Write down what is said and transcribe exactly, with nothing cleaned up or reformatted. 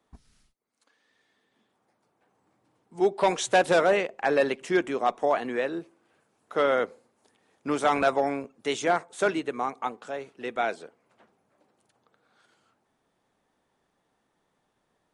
Vous constaterez à la lecture du rapport annuel que nous en avons déjà solidement ancré les bases.